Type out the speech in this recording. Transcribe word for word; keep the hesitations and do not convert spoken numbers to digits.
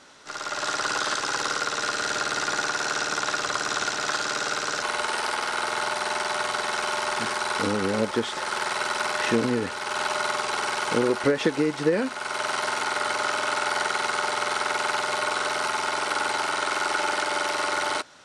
There we are, just showing you a little pressure gauge there.